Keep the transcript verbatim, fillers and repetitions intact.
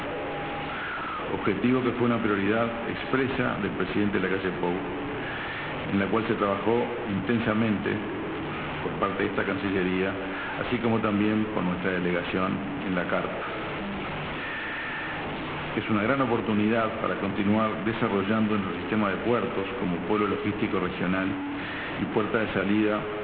objetivo que fue una prioridad expresa del presidente de la calle Pou, en la cual se trabajó intensamente por parte de esta Cancillería, así como también por nuestra delegación en la Carpa. Es una gran oportunidad para continuar desarrollando nuestro sistema de puertos como polo logístico regional y puerta de salida